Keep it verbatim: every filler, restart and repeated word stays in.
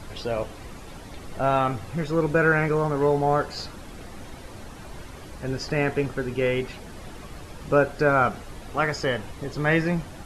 So um, here's a little better angle on the roll marks and the stamping for the gauge. But uh, like I said, it's amazing.